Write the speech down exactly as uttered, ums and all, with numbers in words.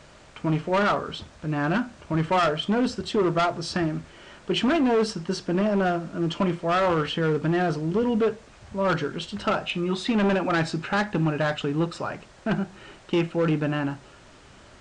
twenty-four hours. Banana, twenty-four hours. Notice the two are about the same. But you might notice that this banana in the twenty-four hours here, the banana is a little bit larger, just a touch. And you'll see in a minute when I subtract them what it actually looks like. K forty banana.